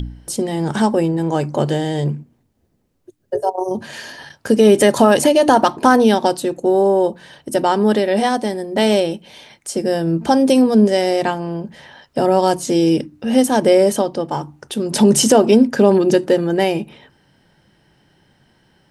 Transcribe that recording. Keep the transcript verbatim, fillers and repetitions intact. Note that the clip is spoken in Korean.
진행하고 있는 거 있거든. 그래서 그게 이제 거의 세 개 다 막판이어가지고 이제 마무리를 해야 되는데 지금 펀딩 문제랑 여러 가지 회사 내에서도 막 좀 정치적인 그런 문제 때문에